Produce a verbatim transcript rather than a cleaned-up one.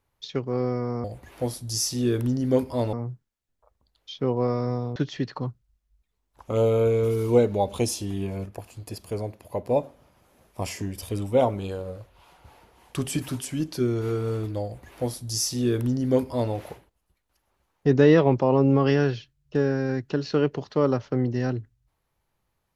sur, euh, Bon, je pense d'ici euh, minimum un an. euh, sur euh, tout de suite, quoi. Euh, ouais, bon après si euh, l'opportunité se présente, pourquoi pas. Enfin, je suis très ouvert, mais euh, tout de suite, tout de suite, euh, non. Je pense d'ici euh, minimum un an, quoi. Et d'ailleurs, en parlant de mariage, que- quelle serait pour toi la femme idéale?